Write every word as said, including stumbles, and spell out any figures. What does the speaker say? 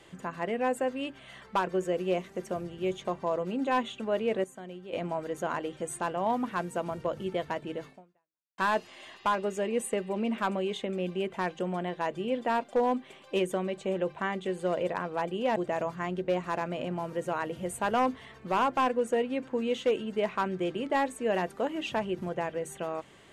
طاهر رضوی برگزاری اختتامیه چهارمین جشنواره رسانه‌ای امام رضا علیه السلام همزمان با عید قدیر خم بعد برگزاری سومین همایش ملی ترجمان قدیر در قم، اعزام چهل و پنج زائر اولی در آهنگ به حرم امام رضا علیه السلام و برگزاری پویش عید همدلی در زیارتگاه شهید مدرس را